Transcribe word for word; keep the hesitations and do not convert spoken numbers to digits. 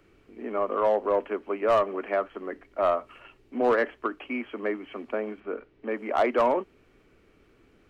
you know, they're all relatively young, would have some uh, more expertise and maybe some things that maybe I don't.